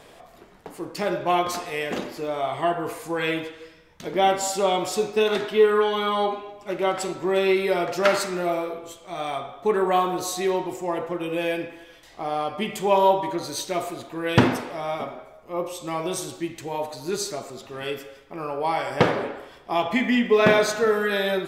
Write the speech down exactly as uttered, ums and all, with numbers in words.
for ten bucks at uh, Harbor Freight. I got some synthetic gear oil. I got some gray uh, dressing to uh, put around the seal before I put it in. Uh, B twelve because the stuff is great. Uh, oops, no, this is B twelve because this stuff is great. I don't know why I have it. Uh, P B Blaster and